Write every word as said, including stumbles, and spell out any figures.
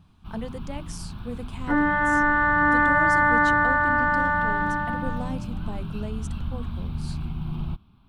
Under the decks were the cabins, the doors of which opened into the hold and were lighted by glazed portholes.